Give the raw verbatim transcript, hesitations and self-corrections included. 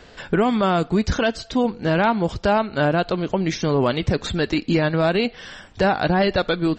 რომ გვითხრათ თუ რა მოხდა, რატომ იყო მნიშვნელოვანი თექვსმეტი იანვარი და რა ეტაპები